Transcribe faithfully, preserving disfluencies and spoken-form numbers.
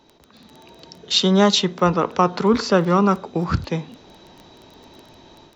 щенячий патруль совенок ух ты